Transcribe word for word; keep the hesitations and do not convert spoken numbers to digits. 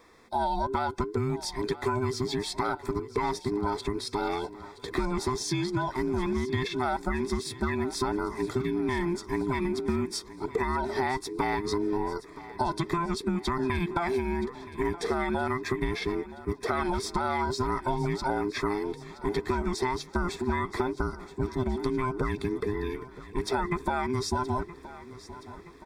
All about the boots, and Tecovas is your stop for the best in Western style. Tecovas has seasonal and limited edition offerings of spring and summer, including men's and women's boots, apparel, hats, bags, and more. All Tecovas boots are made by hand in a time-honored tradition, with timeless styles that are always on trend. And Tecovas has first-wear comfort with little to no break-in period. It's hard to find this level.